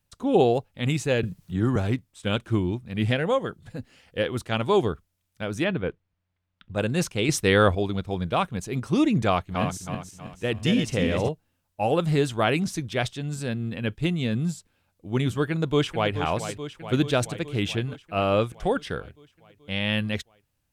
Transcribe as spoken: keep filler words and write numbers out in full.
It's cool. And he said, you're right. It's not cool. And he handed him over. It was kind of over. That was the end of it. But in this case, they are holding withholding documents, including documents, documents that detail all of his writing suggestions and, and opinions when he was working in the Bush White House for the justification of torture and